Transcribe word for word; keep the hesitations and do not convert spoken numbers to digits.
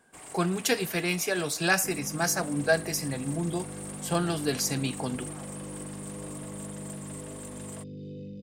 Con mucha diferencia, los láseres más abundantes en el mundo son los del semiconductor.